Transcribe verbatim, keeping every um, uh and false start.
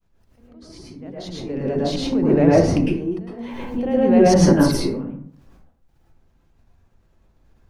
È possibile accedere da cinque diversi gate in tre diverse nazioni.